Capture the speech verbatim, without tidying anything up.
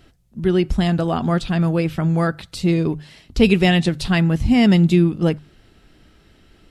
really planned a lot more time away from work to take advantage of time with him and do like